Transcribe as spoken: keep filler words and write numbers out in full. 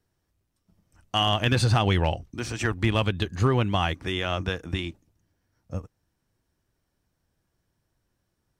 Uh, and this is how we roll. This is your beloved Drew and Mike, the uh, the the